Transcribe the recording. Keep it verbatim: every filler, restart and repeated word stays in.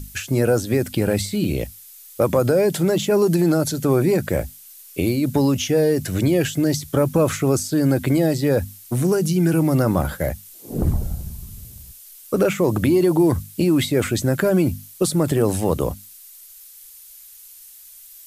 внешней разведки России попадает в начало двенадцатого века и получает внешность пропавшего сына князя Владимира Мономаха. Подошел к берегу и, усевшись на камень, посмотрел в воду.